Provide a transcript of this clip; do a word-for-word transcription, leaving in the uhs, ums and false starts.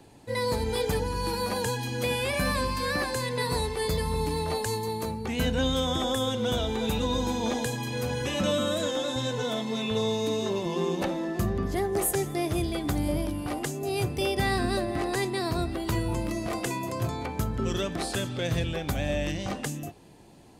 तेरा नाम लूं, तेरा नाम लूं, रब से पहले मैं तेरा नाम लूं, रब से पहले मैं